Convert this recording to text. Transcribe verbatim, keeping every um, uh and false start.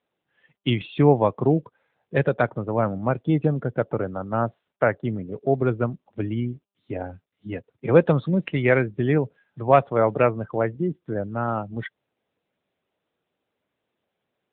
И все вокруг – это так называемый маркетинг, который на нас таким или образом влияет. И в этом смысле я разделил два своеобразных воздействия на мышление.